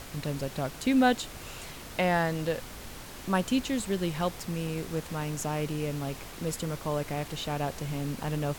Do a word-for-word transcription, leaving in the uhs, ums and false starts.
Sometimes I talk too much. And my teachers really helped me with my anxiety, and like Mister McCulloch, I have to shout out to him. I don't know if